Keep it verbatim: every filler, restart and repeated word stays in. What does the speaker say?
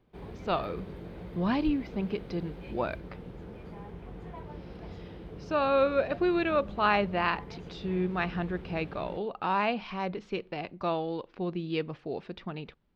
So, why do you think it didn't work? So if we were to apply that to my one hundred K goal, I had set that goal for the year before, for twenty twenty.